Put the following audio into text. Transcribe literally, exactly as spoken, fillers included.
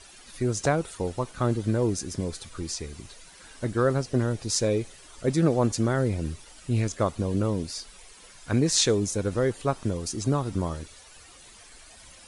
It feels doubtful what kind of nose is most appreciated. A girl has been heard to say, "I do not want to marry him, he has got no nose." And this shows that a very flat nose is not admired.